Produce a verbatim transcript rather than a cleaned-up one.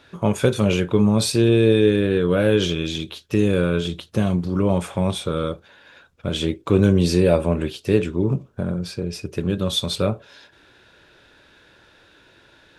En fait, enfin, j'ai commencé, ouais, j'ai j'ai quitté, euh, j'ai quitté un boulot en France. euh, Enfin, j'ai économisé avant de le quitter, du coup. Euh, c'est- c'était mieux dans ce sens-là.